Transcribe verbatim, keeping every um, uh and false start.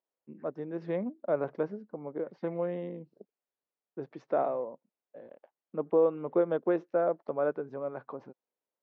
¿Atiendes bien a las clases? Como que soy muy despistado. eh, no puedo, me, cue- me cuesta tomar atención a las cosas.